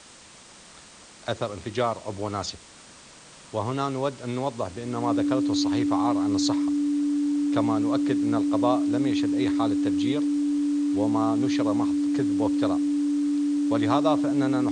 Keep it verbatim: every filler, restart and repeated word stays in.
أثر انفجار عضو ناسف. وهنا نود أن نوضح بأن ما ذكرته الصحيفة عار عن الصحة، كما نؤكد أن القضاء لم يشهد أي حالة تفجير، وما نشر محض كذب وافتراء. ولهذا فإننا